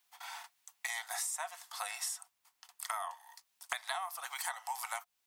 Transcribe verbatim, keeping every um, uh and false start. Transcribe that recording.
In seventh place, um, and now I feel like we're kind of moving up